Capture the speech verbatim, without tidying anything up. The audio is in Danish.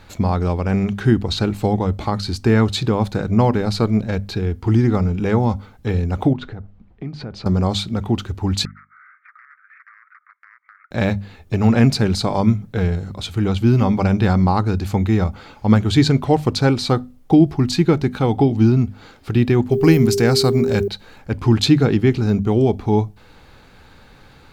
marked, og hvordan køb og salg foregår i praksis, det er jo tit og ofte, at når det er sådan, at øh, politikerne laver øh, narkotikaindsatser, men også narkotikapolitik, af øh, nogle antagelser om, øh, og selvfølgelig også viden om, hvordan det er markedet det fungerer. Og man kan jo sige sådan kort fortalt, så gode politikker, det kræver god viden, fordi det er jo et problem, hvis det er sådan, at, at politikker i virkeligheden beror på